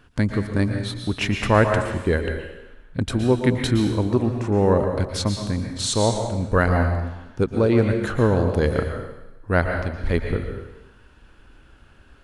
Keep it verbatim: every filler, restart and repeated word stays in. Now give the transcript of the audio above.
think of things which she tried to forget, and to look into a little drawer at something soft and brown that lay in a curl there, wrapped in paper.